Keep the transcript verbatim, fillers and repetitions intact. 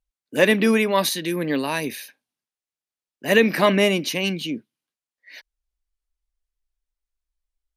Let him do what he wants to do in your life. Let him come in and change you.